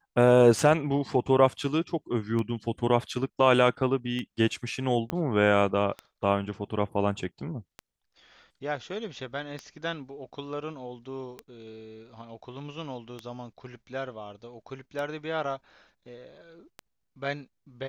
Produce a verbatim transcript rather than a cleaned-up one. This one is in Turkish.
Ee, sen bu fotoğrafçılığı çok övüyordun. Fotoğrafçılıkla alakalı bir geçmişin oldu mu veya da daha önce fotoğraf falan çektin mi? Ya şöyle bir şey, ben eskiden bu okulların olduğu e, hani okulumuzun olduğu zaman kulüpler vardı. O kulüplerde bir ara e, ben